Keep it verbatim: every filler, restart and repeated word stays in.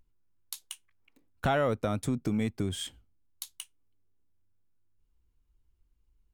carrot and two tomatoes.